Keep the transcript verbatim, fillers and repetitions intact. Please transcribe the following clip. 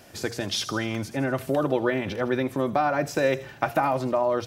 six inch screens in an affordable range, everything from about, I'd say, one thousand dollars